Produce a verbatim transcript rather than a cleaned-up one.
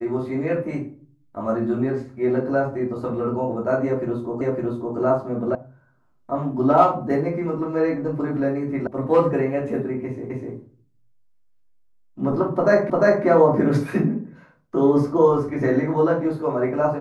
वो सीनियर थी, हमारी जूनियर्स की अलग क्लास थी, तो सब लड़कों को बता दिया, फिर उसको किया, फिर उसको क्लास में बुला, हम गुलाब देने की मतलब मेरे एकदम पूरी प्लानिंग थी, प्रपोज करेंगे अच्छे तरीके से ऐसे। मतलब पता है पता है क्या हुआ फिर उस दिन, तो उसको उसकी सहेली को बोला कि उसको हमारी क्लास